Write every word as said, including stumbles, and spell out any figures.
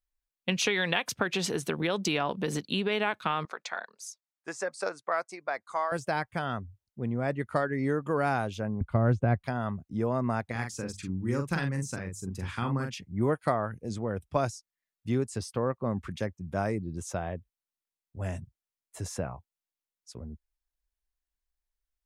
Ensure your next purchase is the real deal. Visit ebay dot com for terms. This episode is brought to you by Cars dot com. When you add your car to your garage on Cars dot com, you'll unlock access to real-time insights into how much your car is worth. Plus, view its historical and projected value to decide when to sell. So when